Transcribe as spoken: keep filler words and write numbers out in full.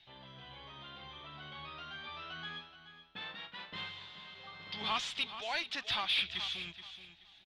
Du hast die Beutetasche gefunden.